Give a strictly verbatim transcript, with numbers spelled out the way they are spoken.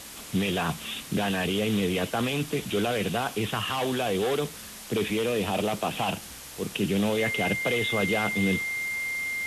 me la ganaría inmediatamente. Yo la verdad, esa jaula de oro, prefiero dejarla pasar, porque yo no voy a quedar preso allá en el